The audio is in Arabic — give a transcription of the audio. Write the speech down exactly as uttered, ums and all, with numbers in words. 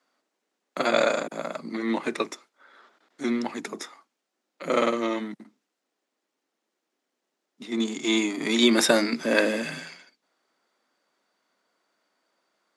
آه من محيطاتها من محيطاتها آم يعني إيه إيه مثلا آه